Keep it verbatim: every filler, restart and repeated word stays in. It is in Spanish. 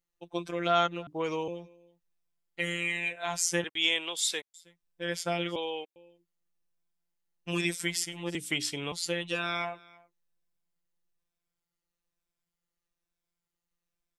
controlar, no puedo eh, hacer bien, no sé. Es algo muy difícil, muy difícil. No sé ya